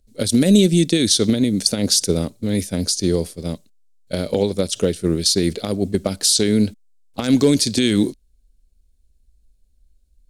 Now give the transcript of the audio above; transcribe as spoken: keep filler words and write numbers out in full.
as many of you do. So many thanks to that. Many thanks to you all for that. Uh, all of that's gratefully received. I will be back soon. I'm going to do